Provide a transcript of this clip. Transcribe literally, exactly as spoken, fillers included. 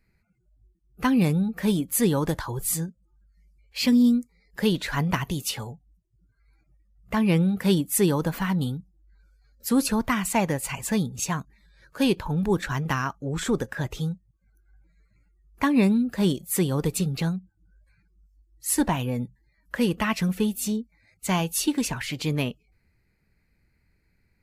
当人可以自由的投资，声音可以传达地球；当人可以自由的发明，足球大赛的彩色影像可以同步传达无数的客厅；当人可以自由的竞争，四百人可以搭乘飞机，在七个小时之内